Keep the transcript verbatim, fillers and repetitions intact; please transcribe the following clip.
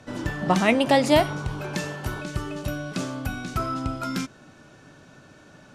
बाहर निकल जाए।